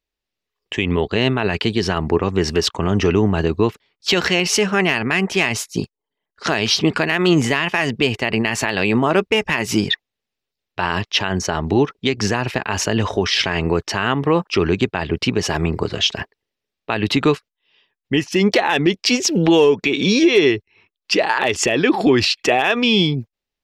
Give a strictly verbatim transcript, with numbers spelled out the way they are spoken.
تو این موقع ملکه زنبورا وزوز کنان جلو اومد و گفت چه خرس هنرمندی هستی. خواهش میکنم این ظرف از بهترین عسلای ما رو بپذیر. بعد چند زنبور یک ظرف عسل خوش رنگ و طعم رو جلوی بلوطی به زمین گذاشتن. بلوطی گفت مثل این که همه چیز واقعیه. چه عسل خوش طعمی.